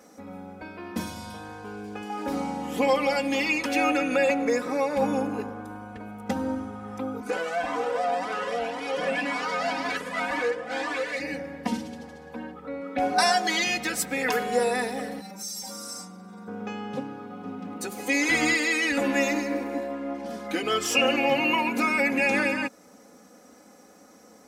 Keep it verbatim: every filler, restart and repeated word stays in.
Lord, I need you to make me whole. I need your spirit, yes, to feel me. Can I say one more time, yeah?